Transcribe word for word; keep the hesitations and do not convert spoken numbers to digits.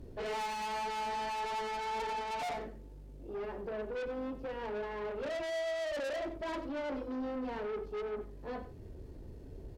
Я долго человек, так я меня учил.